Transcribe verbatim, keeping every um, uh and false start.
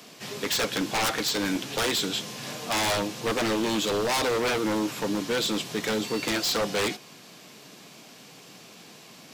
except in pockets and in places, uh, we're going to lose a lot of revenue from the business because we can't sell bait.